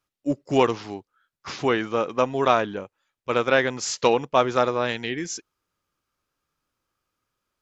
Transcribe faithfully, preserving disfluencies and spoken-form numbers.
o corvo que foi da, da muralha para Dragonstone para avisar a Daenerys.